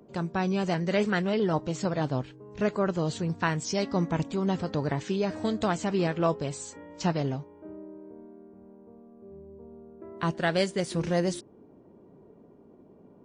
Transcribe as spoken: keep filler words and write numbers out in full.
Campaña de Andrés Manuel López Obrador, recordó su infancia y compartió una fotografía junto a Xavier López, Chabelo. A través de sus redes